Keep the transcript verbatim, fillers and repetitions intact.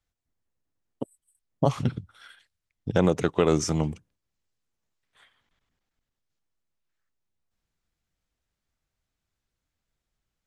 Ya no te acuerdas de su nombre.